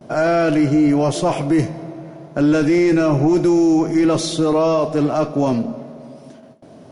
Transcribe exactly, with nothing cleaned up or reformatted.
آله وصحبه الذين هدوا إلى الصراط الأقوم.